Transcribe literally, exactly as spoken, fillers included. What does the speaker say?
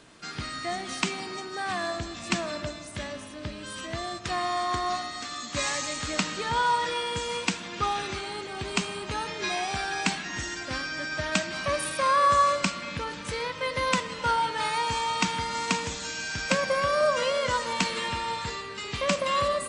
당신의 마음처럼 살 수 있을까? 가장 큰 별이 보이는 우리 동네 따뜻한 햇살 꽃이 피는 봄에 그대 위로해요 그대